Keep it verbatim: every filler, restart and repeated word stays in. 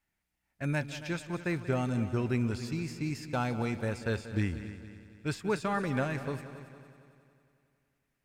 And that's just what they've done in building the C C Skywave S S B, the Swiss Army knife of